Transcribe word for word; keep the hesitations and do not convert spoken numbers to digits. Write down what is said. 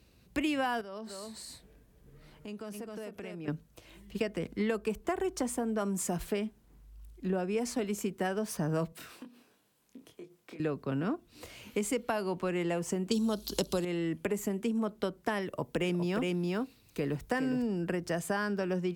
privados en concepto, en concepto de premio. De... Fíjate, lo que está rechazando AMSAFE lo había solicitado SADOP. Qué, qué loco, ¿no? Ese pago por el ausentismo, por el presentismo total o premio, o premio que lo están que lo... rechazando los dirigentes